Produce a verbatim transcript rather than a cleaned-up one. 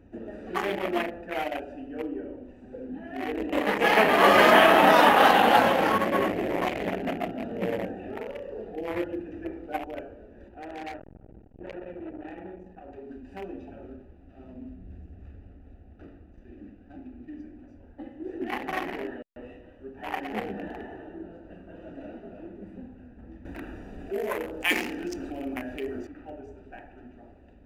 Like uh, it's a yo-yo. Or you can think that way. Uh, you know, the magnets, how they repel each other. Um, see, I'm confusing myself. Or, actually, this is one of my favorites. We call this the factory drum.